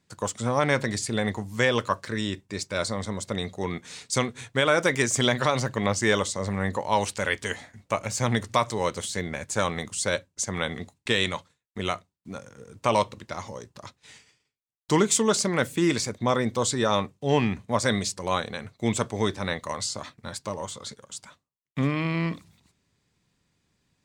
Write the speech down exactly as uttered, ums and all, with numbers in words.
koska se on aina jotenkin silleen niin kuin velkakriittistä ja se on semmoista niin kuin, se on, meillä on jotenkin silleen kansakunnan sielussa on semmoinen niin kuin austerity, ta, se on niin kuin tatuoitu sinne, että se on niin kuin se semmoinen niin kuin keino, millä taloutta pitää hoitaa. Tuliko sulle semmoinen fiilis, että Marin tosiaan on vasemmistolainen, kun sä puhuit hänen kanssaan näistä talousasioista? Mm.